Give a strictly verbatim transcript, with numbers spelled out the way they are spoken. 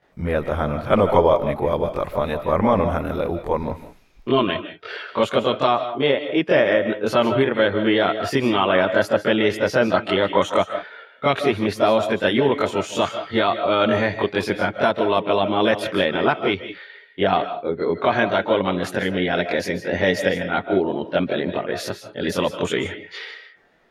mieltä hän on. Hän on kova niin kuin Avatar-fani, että varmaan on hänelle uponnut. No niin, koska tota, mie itse en saanut hirveän hyviä signaaleja tästä pelistä sen takia, koska kaksi ihmistä osti tämän julkaisussa ja ö, ne hehkutti sitä, että tämä tullaan pelaamaan Let's Playnä läpi. Ja kahden tai kolmannen streamin jälkeen heistä ei enää kuulunut tämän pelin parissa, eli se loppui siihen.